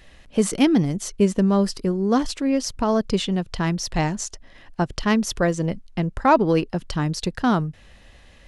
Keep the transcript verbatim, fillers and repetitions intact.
His Eminence is the most illustrious politician of times past, of times present, and probably of times to come.